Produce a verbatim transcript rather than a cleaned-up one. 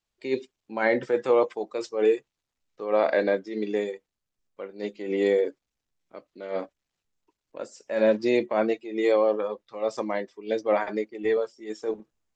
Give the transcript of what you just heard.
कि माइंड पे थोड़ा फोकस बढ़े, थोड़ा एनर्जी मिले पढ़ने के लिए अपना, बस एनर्जी पाने के लिए और थोड़ा सा माइंडफुलनेस बढ़ाने के लिए, बस ये सब